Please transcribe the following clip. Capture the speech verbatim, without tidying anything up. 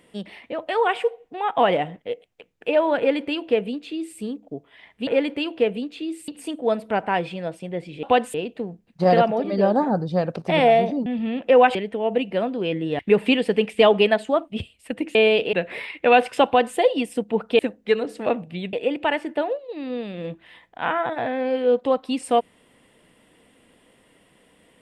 Eu, eu acho uma. Olha, eu, ele tem o quê? Vinte e cinco. Vi- Ele tem o quê? Vinte e cinco anos pra estar agindo assim desse jeito. Pode ser, tu, Já pelo era pra ter amor de Deus, né? melhorado, já era pra ter virado É, gente. uhum, eu acho que eles estão obrigando ele. a- Meu filho, você tem que ser alguém na sua vida. Você tem que ser. Eu acho que só pode ser isso, porque porque na sua vida. Ele parece tão. hum, Ah, eu tô aqui só